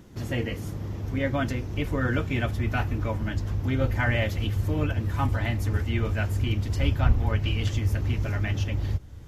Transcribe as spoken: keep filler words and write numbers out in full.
to say this. We are going to, if we're lucky enough to be back in government, we will carry out a full and comprehensive review of that scheme to take on board the issues that people are mentioning.